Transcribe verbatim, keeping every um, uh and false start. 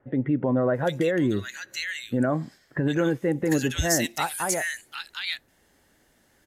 people and they're like, how dare you? Like, how dare you? You know, because they're doing the same thing with the ten. I, I got.